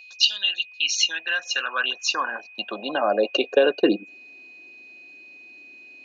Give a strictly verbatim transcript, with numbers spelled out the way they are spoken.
È ricchissima grazie alla variazione altitudinale che caratterizza